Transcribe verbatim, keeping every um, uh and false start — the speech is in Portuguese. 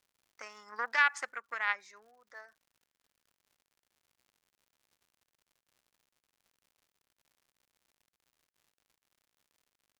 Tem lugar pra você procurar ajuda.